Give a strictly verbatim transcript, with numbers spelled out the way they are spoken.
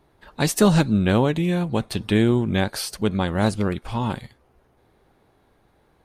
I still have no idea what to do next with my Raspberry Pi.